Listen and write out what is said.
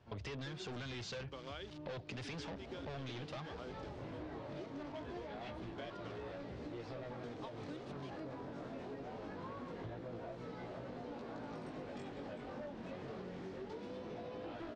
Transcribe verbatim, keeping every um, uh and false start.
Dagtid nu, solen lyser och det finns hopp om livet, va?